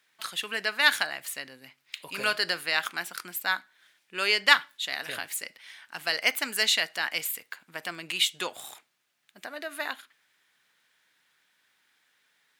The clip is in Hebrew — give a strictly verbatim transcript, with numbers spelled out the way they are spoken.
חשוב לדווח על ההפסד הזה. Okay. אם לא תדווח, מס הכנסה לא ידע שהיה כן. לך הפסד. אבל עצם זה שאתה עסק, ואתה מגיש דוח, אתה מדווח.